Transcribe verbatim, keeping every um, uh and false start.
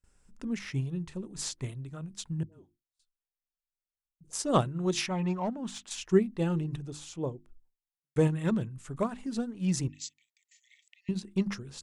the machine until it was standing on its nose. The sun was shining almost straight down into the slope. Van Emmen forgot his uneasiness about the craft in his interest